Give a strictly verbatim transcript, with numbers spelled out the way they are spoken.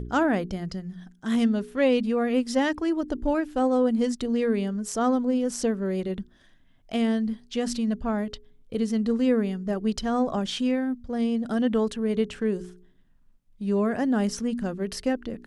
All right, Danton. I am afraid you are exactly what the poor fellow in his delirium solemnly asseverated. And, jesting apart, it is in delirium that we tell our sheer, plain, unadulterated truth. You're a nicely covered skeptic.